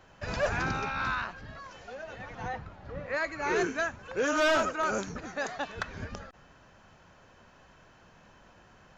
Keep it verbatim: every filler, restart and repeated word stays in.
ايه يا جدعان ده؟ ايه ده؟